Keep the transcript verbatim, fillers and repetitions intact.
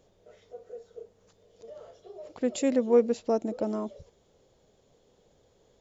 включи любой бесплатный канал